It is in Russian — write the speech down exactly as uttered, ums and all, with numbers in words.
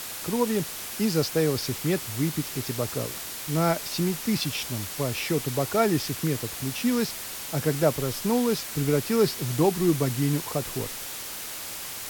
крови и заставил Сехмет выпить эти бокалы. На семитысячном по счету бокале Сехмет отключилась, а когда проснулась, превратилась в добрую богиню Хатхор.